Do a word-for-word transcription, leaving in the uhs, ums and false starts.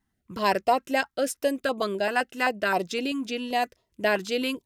भारतांतल्या अस्तंत बंगालांतल्या दार्जिलिंग जिल्ह्यांत दार्जिलिंग